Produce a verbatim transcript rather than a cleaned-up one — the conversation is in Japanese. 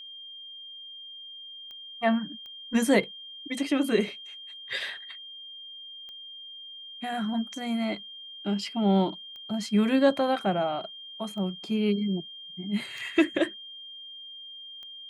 いや、むずい。めちゃくちゃむずい。いや、本当にね。あ、しかも、私夜型だから、朝起きれるのね。